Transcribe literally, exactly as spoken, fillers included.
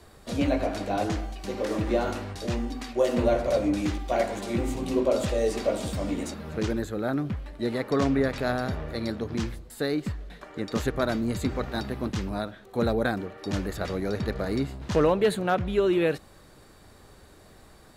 Y en la capital de Colombia, un buen lugar para vivir, para construir un futuro para ustedes y para sus familias. Soy venezolano, llegué a Colombia acá en el dos mil seis y entonces para mí es importante continuar colaborando con el desarrollo de este país. Colombia es una biodiversidad.